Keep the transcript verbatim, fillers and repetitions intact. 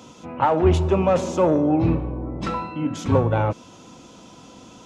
I wish to my soul you'd slow down.